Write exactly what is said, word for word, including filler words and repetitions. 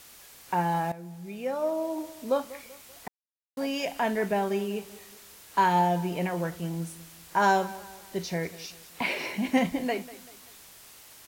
a real look at the underbelly of the inner workings of the church. And I